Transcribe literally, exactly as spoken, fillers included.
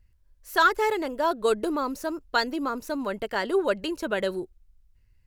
సాధారణంగా గొడ్డు మాంసం, పంది మాంసం వంటకాలు వడ్డించబడవు.